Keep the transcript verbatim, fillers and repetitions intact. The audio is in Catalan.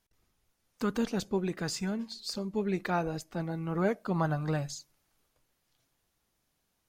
Totes les publicacions són publicades tant en noruec com en anglès.